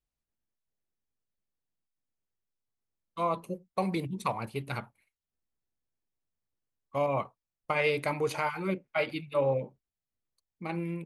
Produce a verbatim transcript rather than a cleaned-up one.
ก็ทุกต้องบินทุกสองอาทิตย์นะครับก็ไปกัมพูชาด้วยไปอินโดมัน